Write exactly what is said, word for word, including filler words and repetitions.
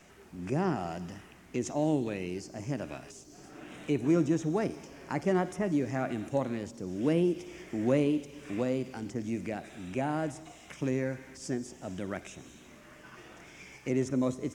God is always ahead of us. If we'll just wait. I cannot tell you how important it is to wait, wait, wait until you've got God's clear sense of direction. It is the most, it's